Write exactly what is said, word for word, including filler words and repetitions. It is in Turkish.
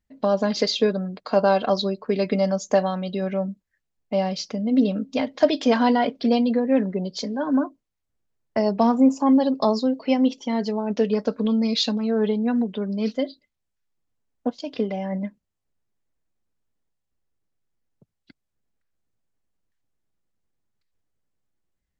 Bazen şaşırıyordum bu kadar az uykuyla güne nasıl devam ediyorum. Veya işte ne bileyim. Ya tabii ki hala etkilerini görüyorum gün içinde ama e, bazı insanların az uykuya mı ihtiyacı vardır ya da bununla yaşamayı öğreniyor mudur nedir? O şekilde yani.